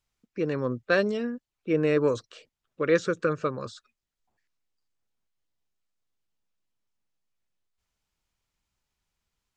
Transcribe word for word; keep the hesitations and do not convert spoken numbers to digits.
tiene montaña, tiene bosque. Por eso es tan famoso.